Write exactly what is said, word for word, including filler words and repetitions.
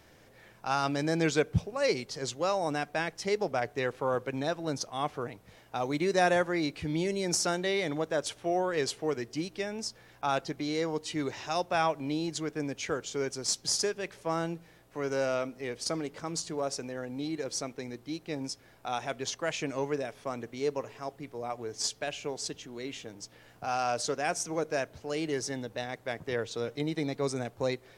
Um, and then there's a plate as well on that back table back there for our benevolence offering. Uh, we do that every Communion Sunday, and what that's for is for the deacons uh, to be able to help out needs within the church. So it's a specific fund for the, if somebody comes to us and they're in need of something, the deacons uh, have discretion over that fund to be able to help people out with special situations. Uh, so that's what that plate is in the back back there. So anything that goes in that plate